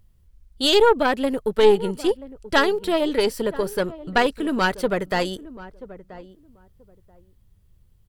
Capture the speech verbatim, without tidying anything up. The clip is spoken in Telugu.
ఏరో బార్లను ఉపయోగించి టైమ్ ట్రయల్ రేసుల కోసం బైకులు మార్చబడతాయి.